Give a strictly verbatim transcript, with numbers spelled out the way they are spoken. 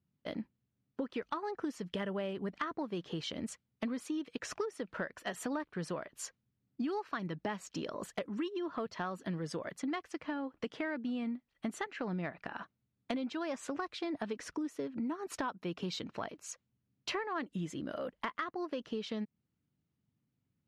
Book your all-inclusive getaway with Apple Vacations and receive exclusive perks at select resorts. You'll find the best deals at Riu Hotels and Resorts in Mexico, the Caribbean, and Central America, and enjoy a selection of exclusive non-stop vacation flights. Turn on easy mode at Apple Vacation.